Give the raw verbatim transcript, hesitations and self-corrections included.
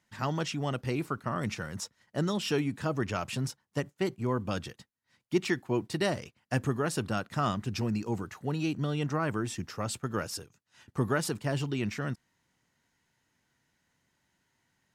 how much you want to pay for car insurance, and they'll show you coverage options that fit your budget. Get your quote today at Progressive dot com to join the over twenty-eight million drivers who trust Progressive. Progressive Casualty Insurance.